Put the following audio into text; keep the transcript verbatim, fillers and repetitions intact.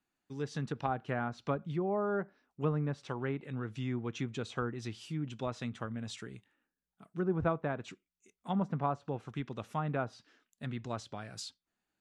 listen to podcasts, but your willingness to rate and review what you've just heard is a huge blessing to our ministry. Uh, really, without that, it's almost impossible for people to find us and be blessed by us.